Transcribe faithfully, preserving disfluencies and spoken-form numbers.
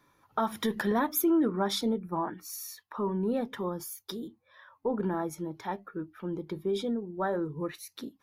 After collapsing the Russian advance, Poniatowski organized an attack group from the division Wielhorski.